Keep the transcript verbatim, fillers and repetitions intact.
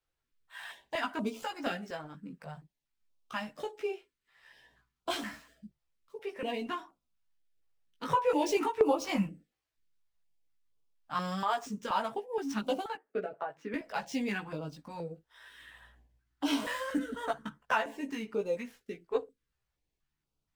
아니, 아까 믹서기도 아니잖아. 그러니까. 아, 커피? 커피 그라인더? 아, 커피 머신, 커피 머신. 아, 진짜. 아, 나 커피 머신 잠깐 생각했거든. 아까 아침에? 아침이라고 해가지고. 갈 수도 있고, 내릴 수도 있고.